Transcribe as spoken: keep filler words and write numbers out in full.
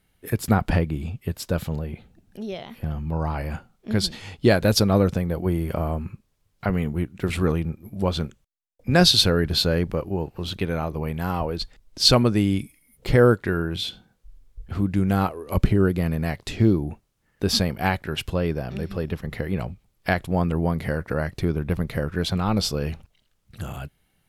it's not Peggy. It's definitely yeah, you know, Mariah. Because mm-hmm. yeah, that's another thing that we. Um, I mean, we there's really wasn't necessary to say, but we'll we'll just get it out of the way now. Is some of the characters who do not appear again in Act Two, the same actors play them. Mm-hmm. They play different characters. You know, Act One they're one character. Act Two they're different characters. And honestly, uh,